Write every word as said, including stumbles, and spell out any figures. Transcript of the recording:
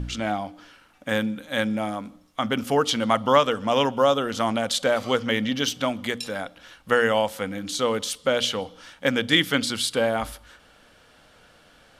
now. And, and um, I've been fortunate. My brother, my little brother is on that staff with me, and you just don't get that very often. And so it's special. And the defensive staff,